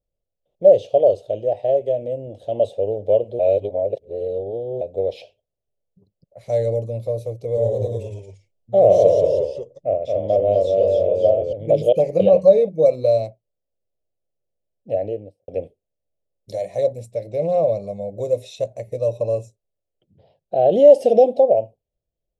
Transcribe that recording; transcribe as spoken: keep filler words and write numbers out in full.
ماشي خلاص، خليها حاجة من خمس حروف برضو. تعالوا مع جوه الشقة. حاجة برضه من خمس حروف تبقى موجودة جوه الشقة. اه اه اه عشان ما بقاش ما بقاش غير بنستخدمها كلام. طيب ولا يعني ايه بنستخدمها؟ يعني حاجة بنستخدمها ولا موجودة في الشقة كده وخلاص؟ آه ليها استخدام طبعا.